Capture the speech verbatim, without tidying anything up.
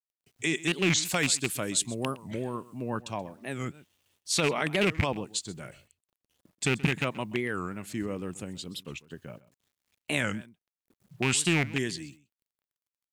at least face to face, more, more, more tolerant. And so I go to Publix today to pick up my beer and a few other things I'm supposed to pick up, and we're still busy.